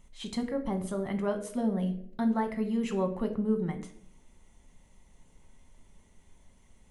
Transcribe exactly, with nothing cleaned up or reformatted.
She took her pencil and wrote slowly, unlike her usual quick movement.